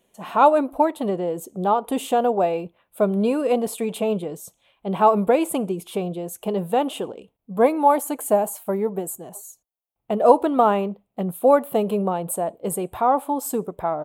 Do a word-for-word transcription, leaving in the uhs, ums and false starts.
how important it is not to shun away from new industry changes, and how embracing these changes can eventually bring more success for your business. An open mind and forward-thinking mindset is a powerful superpower